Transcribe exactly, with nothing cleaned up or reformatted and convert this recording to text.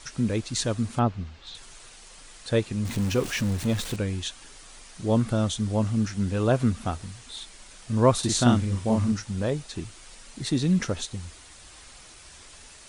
one hundred eighty-seven fathoms, taken in conjunction with yesterday's one thousand one hundred eleven fathoms, and Ross's sounding of one hundred eighty, this is interesting.